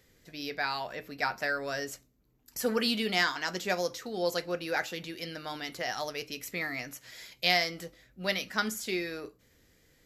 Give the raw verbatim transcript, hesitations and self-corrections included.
to be about if we got there was, so what do you do now? Now that you have all the tools, like what do you actually do in the moment to elevate the experience? And when it comes to